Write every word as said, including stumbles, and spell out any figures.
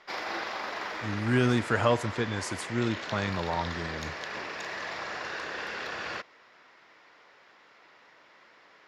Really, for health and fitness, it's really playing the long game.